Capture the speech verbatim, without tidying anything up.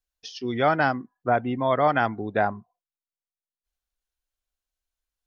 دستشویانم و بیمارانم بودم.